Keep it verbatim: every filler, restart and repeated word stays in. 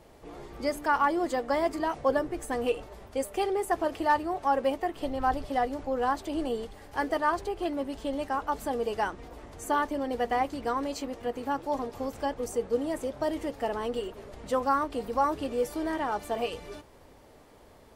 जिसका आयोजक गया जिला ओलंपिक संघ है। इस खेल में सफल खिलाड़ियों और बेहतर खेलने वाले खिलाड़ियों को राष्ट्र ही नहीं अंतर्राष्ट्रीय खेल में भी खेलने का अवसर मिलेगा। साथ ही उन्होंने बताया कि गांव में छिपी प्रतिभा को हम खोजकर उससे दुनिया से परिचित करवाएंगे, जो गांव के युवाओं के लिए सुनहरा अवसर है।